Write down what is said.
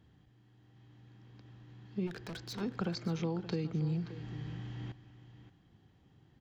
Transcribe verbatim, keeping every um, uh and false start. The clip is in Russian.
виктор цой красно желтые дни